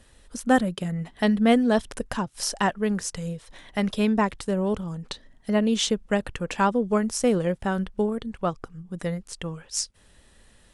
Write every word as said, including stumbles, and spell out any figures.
Was that again? And men left the cuffs at Ringstave, and came back to their old haunt, and any shipwrecked or travel-worn sailor found board and welcome within its doors.